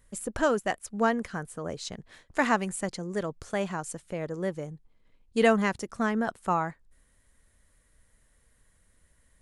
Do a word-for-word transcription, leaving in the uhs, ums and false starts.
I suppose that's one consolation for having such a little playhouse affair to live in. You don't have to climb up far.